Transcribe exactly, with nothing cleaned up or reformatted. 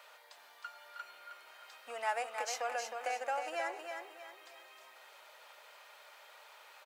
Y una vez que yo lo integro bien,